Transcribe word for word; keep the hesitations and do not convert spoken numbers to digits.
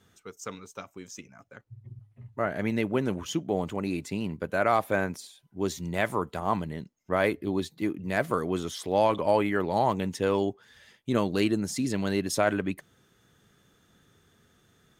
with some of the stuff we've seen out there. Right. I mean, they win the Super Bowl in twenty eighteen, but that offense was never dominant, right? It was it, never. It was a slog all year long until, you know, late in the season when they decided to be